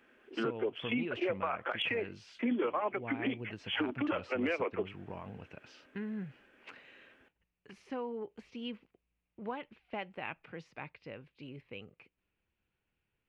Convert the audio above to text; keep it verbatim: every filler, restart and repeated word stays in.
L'autopsie arriva a cacher qu'il le rende public, surtout la première autopsie. Wrong with this. Mm. So, Steve, what fed that perspective, do you think?